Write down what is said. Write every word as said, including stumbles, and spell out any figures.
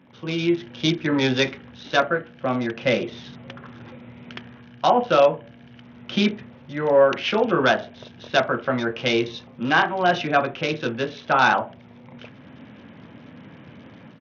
please keep your music separate from your case. Also, keep your shoulder rests separate from your case, not unless you have a case of this style.